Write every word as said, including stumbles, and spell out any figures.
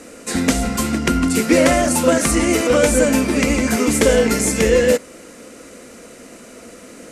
Тебе спасибо за любви, хрустальный свет.